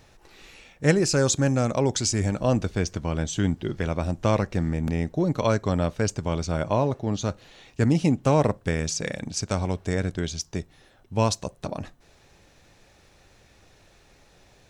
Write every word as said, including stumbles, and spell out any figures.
Elisa, jos mennään aluksi siihen Ante-festivaalin syntyyn vielä vähän tarkemmin, niin kuinka aikoinaan festivaali sai alkunsa ja mihin tarpeeseen sitä haluttiin erityisesti vastattavan?